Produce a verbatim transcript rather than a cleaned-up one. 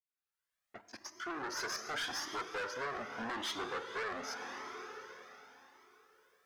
It's truly suspicious that there's no information about brains.